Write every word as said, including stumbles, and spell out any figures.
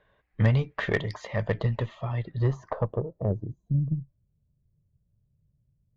Many critics have identified this couple as a seedy